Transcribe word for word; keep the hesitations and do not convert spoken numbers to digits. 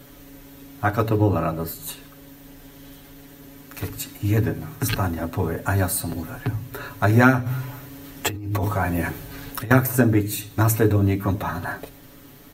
Aká to bola radosť, keď jeden stane a povie, a ja som uveril. A ja činím pokánie. Ja chcem byť nasledovníkom Pána.